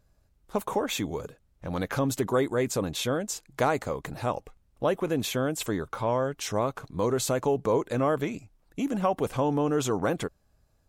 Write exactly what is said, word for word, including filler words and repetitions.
Of course you would. And when it comes to great rates on insurance, Geico can help. Like with insurance for your car, truck, motorcycle, boat, and R V. Even help with homeowners or renters.